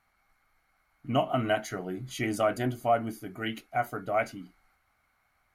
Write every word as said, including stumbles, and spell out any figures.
Not unnaturally, she is identified with the Greek Aphrodite.